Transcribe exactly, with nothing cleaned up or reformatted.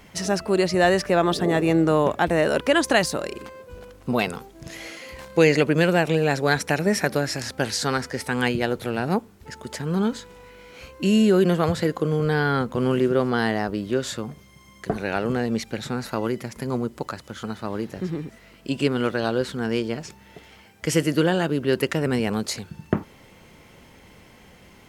Esas curiosidades que vamos añadiendo alrededor. ¿Qué nos traes hoy? Bueno, pues lo primero, darle las buenas tardes a todas esas personas que están ahí al otro lado, escuchándonos. Y hoy nos vamos a ir con, una, con un libro maravilloso que me regaló una de mis personas favoritas. Tengo muy pocas personas favoritas. Uh-huh. Y quien me lo regaló es una de ellas, que se titula La biblioteca de medianoche.